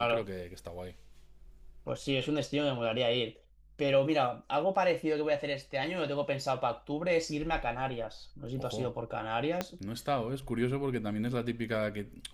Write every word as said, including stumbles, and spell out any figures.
Claro. Creo que, que está guay. Pues sí, es un destino que me molaría ir. Pero mira, algo parecido que voy a hacer este año, lo tengo pensado para octubre, es irme a Canarias. No sé si tú has ido Ojo, por Canarias. no he estado, es curioso porque también es la típica que